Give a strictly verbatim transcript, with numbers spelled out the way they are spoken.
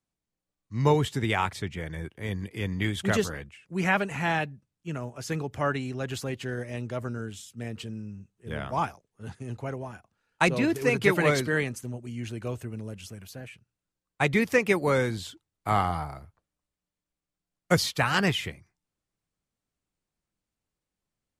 most of the oxygen in in, in news we coverage. Just, we haven't had, you know, a single party legislature and governor's mansion in yeah. a while, in quite a while. I so do it think was a different it was, experience than what we usually go through in a legislative session. I do think it was uh, astonishing